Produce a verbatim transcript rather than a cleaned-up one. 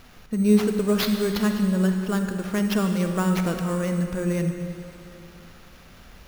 The news that the Russians were attacking the left flank of the French army aroused that horror in Napoleon.